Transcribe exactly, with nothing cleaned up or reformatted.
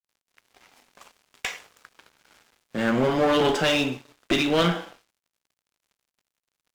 And one more little tiny bitty one.